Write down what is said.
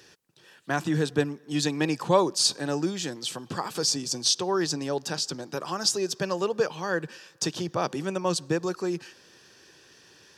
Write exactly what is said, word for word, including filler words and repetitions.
Matthew has been using many quotes and allusions from prophecies and stories in the Old Testament that honestly it's been a little bit hard to keep up. Even the most biblically